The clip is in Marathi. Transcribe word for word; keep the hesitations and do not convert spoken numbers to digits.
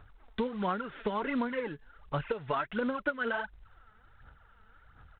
तो माणूस सॉरी म्हणेल असं वाटलं नव्हतं मला.